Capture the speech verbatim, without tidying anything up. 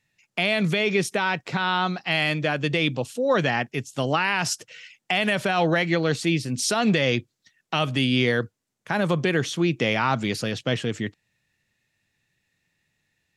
and Vegas dot com. And uh, the day before that, it's the last N F L regular season Sunday of the year. Kind of a bittersweet day, obviously, especially if you're